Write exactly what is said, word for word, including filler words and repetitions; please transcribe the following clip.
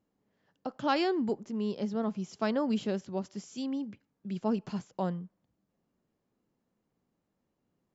a client booked me as one of his final wishes was to see me before he passed on